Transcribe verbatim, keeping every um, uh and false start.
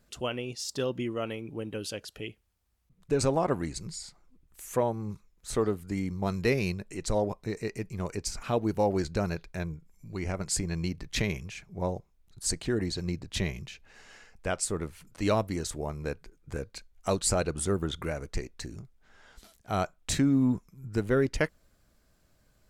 twenty still be running Windows X P? There's a lot of reasons. From sort of the mundane, it's all it, it, you know, it's how we've always done it, and we haven't seen a need to change. Well, security is a need to change. That's sort of the obvious one that that outside observers gravitate to. Uh, to the very tech